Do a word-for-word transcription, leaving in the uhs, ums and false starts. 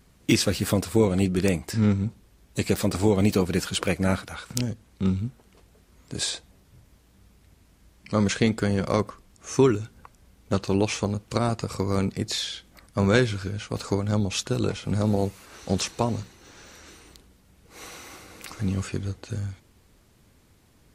iets wat je van tevoren niet bedenkt. Mm-hmm. Ik heb van tevoren niet over dit gesprek nagedacht. Nee. Mm-hmm. Dus. Maar misschien kun je ook voelen dat er los van het praten gewoon iets aanwezig is, wat gewoon helemaal stil is en helemaal ontspannen. Ik weet niet of je dat... Uh...